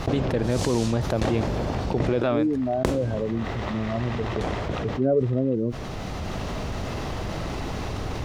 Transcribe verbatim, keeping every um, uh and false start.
el internet por un mes también, completamente. Sí, mano, dejar el internet, mano, porque es una persona que no